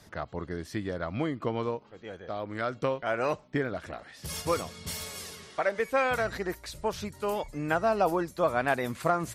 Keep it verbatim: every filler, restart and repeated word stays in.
porque de silla era muy incómodo, estaba muy alto, claro. Tiene las claves. Bueno, para empezar, Ángel Expósito, Nadal ha vuelto a ganar en Francia.